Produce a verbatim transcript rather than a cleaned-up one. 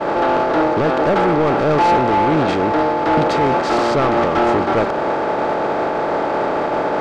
Like everyone else in the region, he takes samba for breakfast.